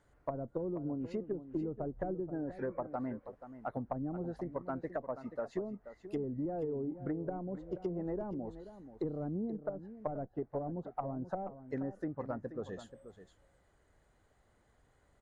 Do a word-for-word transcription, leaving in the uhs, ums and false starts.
para todos los municipios y los alcaldes de nuestro departamento. Acompañamos esta importante capacitación que el día de hoy brindamos y que generamos herramientas para que podamos avanzar en este importante proceso.